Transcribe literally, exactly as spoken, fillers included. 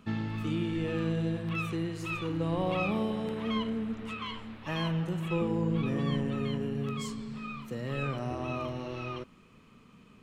The earth is the Lord, and the fullness thereof.